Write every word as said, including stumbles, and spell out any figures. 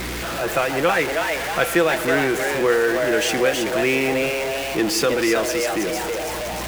I thought, you know, I, I feel like Ruth, where, you know, she went and gleaned in somebody else's field.